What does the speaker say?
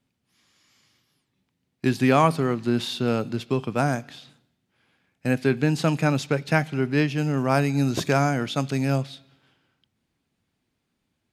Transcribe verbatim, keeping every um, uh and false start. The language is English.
is the author of this, uh, this book of Acts. And if there had been some kind of spectacular vision or writing in the sky or something else,